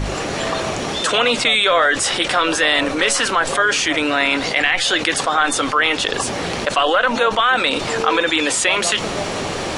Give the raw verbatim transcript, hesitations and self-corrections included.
twenty-two yards, he comes in, misses my first shooting lane, and actually gets behind some branches. If I let him go by me, I'm going to be in the same situation.